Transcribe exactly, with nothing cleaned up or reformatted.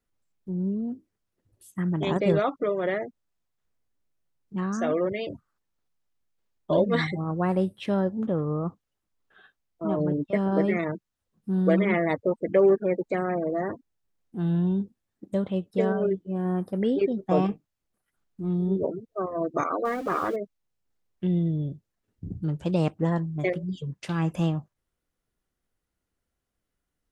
Ừ, sao mà Ngay đỡ cây được. gót luôn rồi đó. Sợ Đó, luôn ấy. bữa Ổn mà. nào mà qua đây chơi cũng được. Bữa Ờ, nào qua chắc bữa chơi. nào Ừ, bữa nào là tôi phải đu theo tôi chơi rồi đó. ừ, đâu theo Chứ chơi ờ, cho biết chứ với tôi ta. cũng Ừ, tôi cũng ờ, bỏ quá bỏ đi. ừ, mình phải đẹp lên, mình Em phải nhiều try theo.